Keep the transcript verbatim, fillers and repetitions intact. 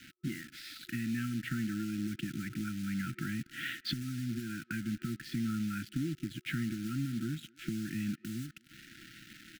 Yes, and now I'm trying to really look at like leveling up, right? So one of the things that I've been focusing on last week is trying to run numbers for an alt